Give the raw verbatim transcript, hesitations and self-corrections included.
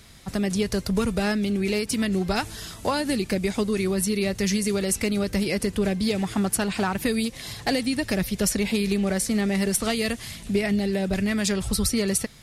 معتمدية طبربة من ولاية منوبة، وذلك بحضور وزير التجهيز والإسكان والتهيئة الترابية محمد صالح العرفاوي، الذي ذكر في تصريحه لمراسلنا ماهر الصغير بأن البرنامج الخصوصي